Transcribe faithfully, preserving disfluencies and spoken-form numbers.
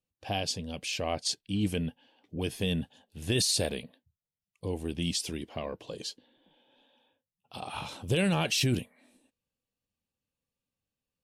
passing up shots even within this setting over these three power plays. Uh, they're not shooting.